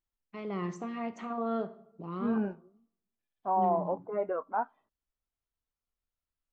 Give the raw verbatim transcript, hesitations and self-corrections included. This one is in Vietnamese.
hay là Shanghai Tower đó. Ừ. Ồ, Ừ. ok được đó.